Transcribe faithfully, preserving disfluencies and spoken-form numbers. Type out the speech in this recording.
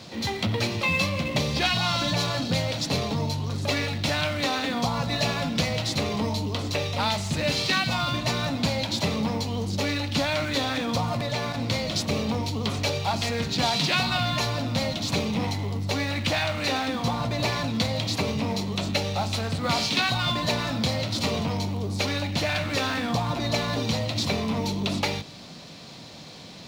Babylon makes the rules, we'll carry on. Babylon makes the rules. I said Babylon makes the rules, we'll carry on. Babylon makes the rules. I said Babylon makes the rules, we'll carry on. Babylon makes the rules. I said Rasta. Babylon makes the rules, we'll carry on. Babylon makes the rules.